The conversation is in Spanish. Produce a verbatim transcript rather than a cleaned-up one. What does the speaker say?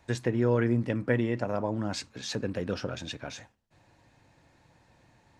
de exterior y de intemperie tardaba unas setenta y dos horas en secarse.